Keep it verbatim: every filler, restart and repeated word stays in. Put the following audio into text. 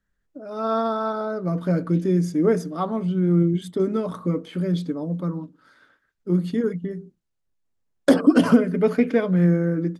Ah, bah après, à côté, c'est ouais, c'est vraiment ju- juste au nord, quoi. Purée, j'étais vraiment pas loin. Ok, ok. C'est pas très clair, mais euh, les